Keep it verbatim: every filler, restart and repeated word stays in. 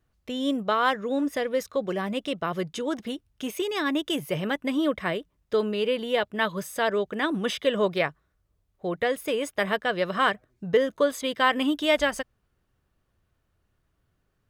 तीन बार room service को बुलाने के बावजूद भी किसी ने आने की ज़हमत नहीं उठाई तो मेरे लिए अपना गुस्सा रोकना मुश्किल हो गया। होटल से इस तरह का व्यवहार बिल्कुल स्वीकार नहीं किया जा सक